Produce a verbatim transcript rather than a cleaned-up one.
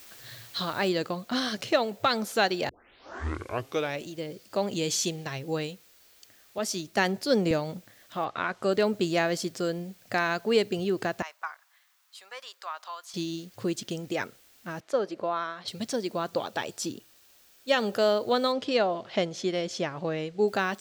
好，阿姨就讲啊，去用放煞你啊！啊，过来，伊就讲伊的心内话。我是陈俊良，吼啊，高中毕业的时阵，甲几个朋友甲台北，想要伫大土市开一间店，啊，做一寡，想要做一寡大代志。也毋过，阮拢去互现实的社会舞甲